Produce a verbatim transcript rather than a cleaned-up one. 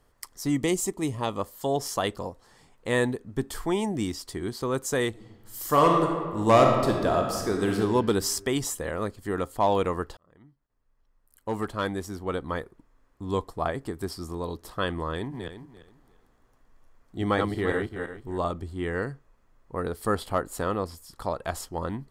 So you basically have a full cycle. And between these two, so let's say from lub to dubs, so there's a little bit of space there, like if you were to follow it over time. Over time, this is what it might look like if this was a little timeline. You might hear, hear lub here, or the first heart sound, I'll just call it S one.